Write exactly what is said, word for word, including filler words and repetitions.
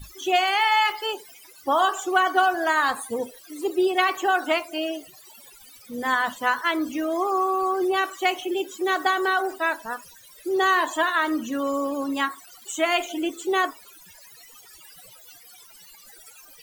Ciechy poszła do lasu zbierać orzechy. Nasza Andziunia, prześliczna dama uchacha. Nasza Andziunia, prześliczna